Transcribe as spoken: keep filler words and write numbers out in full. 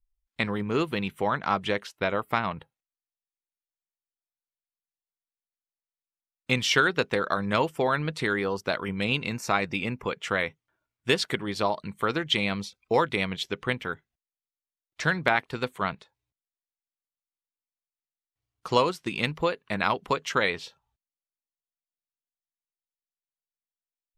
and remove any foreign objects that are found. Ensure that there are no foreign materials that remain inside the input tray. This could result in further jams or damage the printer. Turn back to the front. Close the input and output trays.